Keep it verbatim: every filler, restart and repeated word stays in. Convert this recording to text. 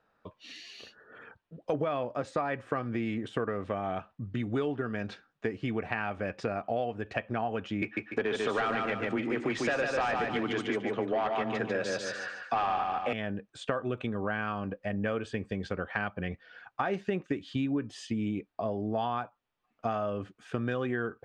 Well, aside from the sort of uh, bewilderment that he would have at uh, all of the technology that is surrounding him, if we, if we set aside that he would just be able to walk into this uh, and start looking around and noticing things that are happening, I think that he would see a lot of familiar